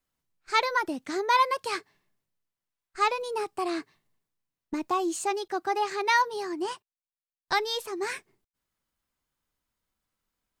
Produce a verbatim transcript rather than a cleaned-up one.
春まで頑張らなきゃ。春になったらまた一緒にここで花を見ようね、お兄様。